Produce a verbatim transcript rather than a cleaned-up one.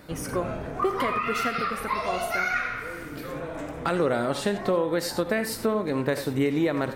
Perché hai scelto questa proposta? Allora, ho scelto questo testo, che è un testo di Elia Martini